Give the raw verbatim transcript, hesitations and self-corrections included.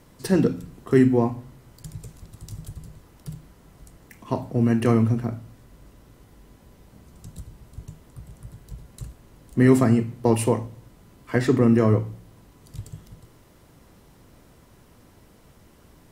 ，stand 可以不？好，我们调用看看，没有反应，报错了，还是不能调用。